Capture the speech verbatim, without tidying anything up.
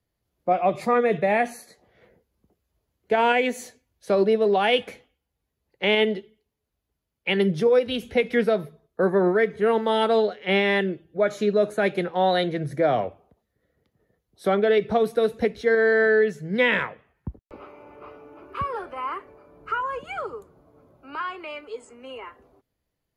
But I'll try my best, guys. So leave a like and and enjoy these pictures of her original model and what she looks like in All Engines Go. So I'm going to post those pictures now. Hello there. How are you? My name is Nia.